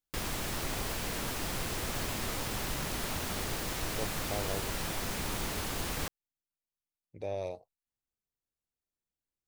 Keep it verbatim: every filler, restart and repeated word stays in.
ده